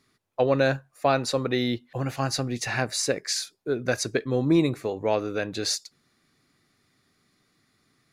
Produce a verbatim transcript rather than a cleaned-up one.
I want to find somebody, I want to find somebody to have sex that's a bit more meaningful rather than just